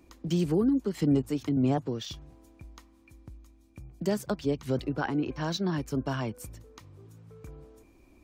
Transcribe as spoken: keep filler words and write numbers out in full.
Die Wohnung befindet sich in Meerbusch. Das Objekt wird über eine Etagenheizung beheizt.